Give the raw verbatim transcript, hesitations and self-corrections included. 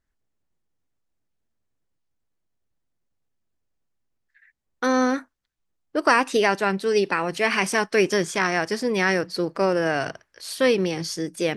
嗯，如果要提高专注力吧，我觉得还是要对症下药，就是你要有足够的睡眠时间